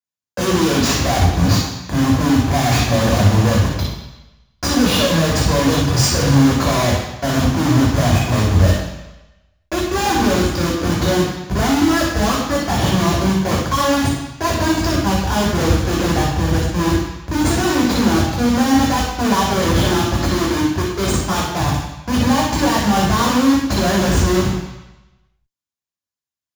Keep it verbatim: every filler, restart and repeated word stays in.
Video factors to include cash flow and revenue. See the show notes for a link to schedule your call and improve your cash flow today. If you are real estate agent, lender, or professional in Fort Collins that wants to help our real estate investor listeners, consider reaching out to learn about collaboration opportunities with this podcast. We'd love to add more value to our listeners.